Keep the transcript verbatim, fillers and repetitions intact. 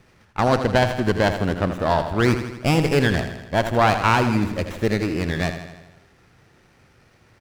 I want the best of the best when it comes to all three, and internet. That's why I use Xfinity Internet.